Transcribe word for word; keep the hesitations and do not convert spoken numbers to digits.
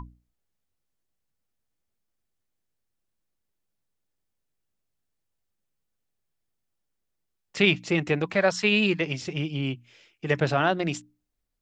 Sí, sí, entiendo que era así y le, y, y- y- y le empezaron a administrar